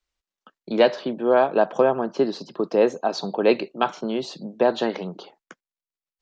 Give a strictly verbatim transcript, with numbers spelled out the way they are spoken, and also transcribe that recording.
Il attribua la première moitié de cette hypothèse à son collègue Martinus Beijerinck.